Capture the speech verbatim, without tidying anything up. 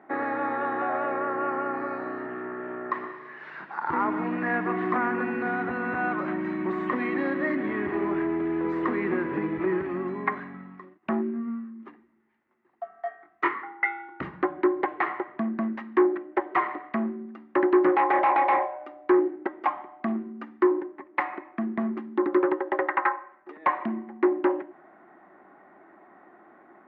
I will never find another lover more sweeter than you, sweeter than you.